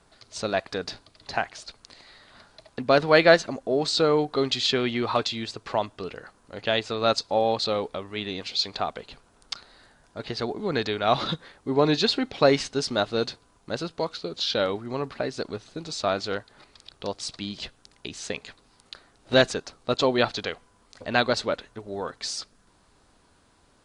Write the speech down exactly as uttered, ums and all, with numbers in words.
selected text. And by the way, guys, I'm also going to show you how to use the prompt builder. Okay, so that's also a really interesting topic. Okay, so what we want to do now, we want to just replace this method, messagebox.show, we want to replace it with synthesizer.speak async. That's it. That's all we have to do. And now guess what? It works.